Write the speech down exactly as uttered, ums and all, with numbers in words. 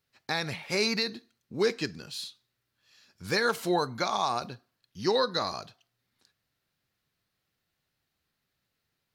and hated wickedness. Therefore God, your God,